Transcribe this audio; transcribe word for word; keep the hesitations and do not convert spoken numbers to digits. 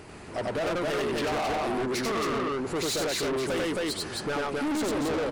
a better paid job in return for sexual favors. Now, here's a little